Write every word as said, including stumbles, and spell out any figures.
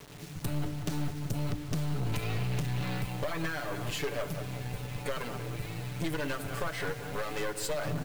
By now, you should have gotten even enough pressure around the outside.